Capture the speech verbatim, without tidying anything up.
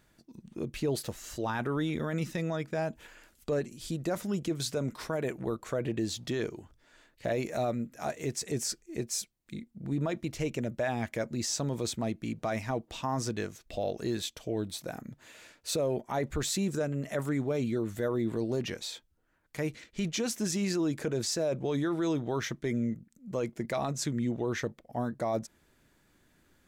appeals to flattery or anything like that, but he definitely gives them credit where credit is due. Okay, um, it's it's it's we might be taken aback, at least some of us might be, by how positive Paul is towards them. So I perceive that in every way you're very religious. Okay, he just as easily could have said, well, you're really worshiping, like, the gods whom you worship aren't gods.